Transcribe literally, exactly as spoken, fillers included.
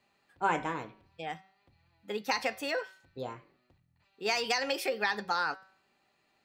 Oh, I died. Yeah. Did he catch up to you? Yeah. Yeah, you gotta make sure you grab the bomb.